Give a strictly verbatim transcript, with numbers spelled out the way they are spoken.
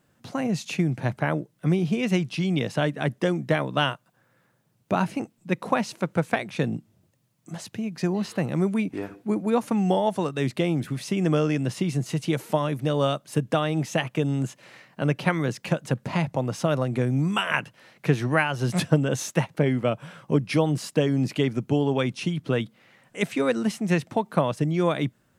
Players tune Pep out. I mean, he is a genius. I, I don't doubt that. But I think the quest for perfection must be exhausting. I mean, we, yeah. we we often marvel at those games. We've seen them early in the season. City are five nil up, so dying seconds, and the cameras cut to Pep on the sideline going mad because Raz has done a step over or John Stones gave the ball away cheaply. If you're listening to this podcast and you're a